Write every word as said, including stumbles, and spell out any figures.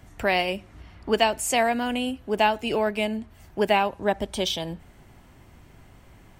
pray, without ceremony, without the organ, without repetition.